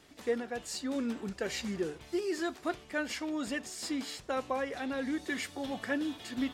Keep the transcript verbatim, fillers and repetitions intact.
Generationenunterschiede. Diese Podcast-Show setzt sich dabei analytisch provokant mit